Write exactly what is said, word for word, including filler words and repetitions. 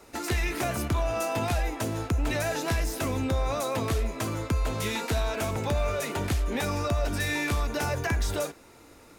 Тихо спой нежной струной, гитара пой мелодию, да так, что